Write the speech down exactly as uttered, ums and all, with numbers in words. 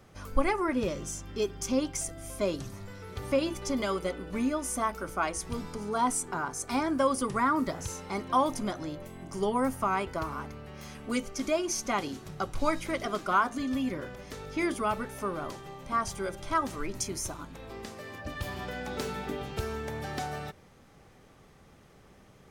Whatever it is, it takes faith. Faith to know that real sacrifice will bless us and those around us and ultimately glorify God. With today's study, A Portrait of a Godly Leader, here's Robert Furrow, pastor of Calvary, Tucson.